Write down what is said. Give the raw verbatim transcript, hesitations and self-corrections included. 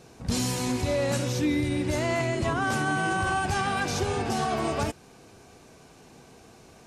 Держи меня.